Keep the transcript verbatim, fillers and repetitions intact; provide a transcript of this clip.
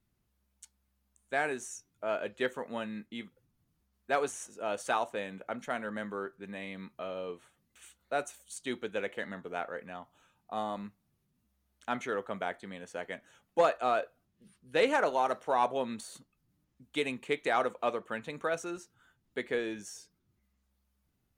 that is uh, a different one. That was uh, South End. I'm trying to remember the name of. That's stupid that I can't remember that right now. Um, I'm sure it'll come back to me in a second. But uh, they had a lot of problems getting kicked out of other printing presses because